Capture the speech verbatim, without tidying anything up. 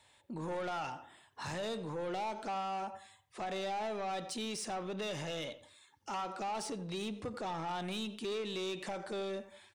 घोड़ा है घोड़ा का पर्यायवाची शब्द है। आकाशदीप कहानी के लेखक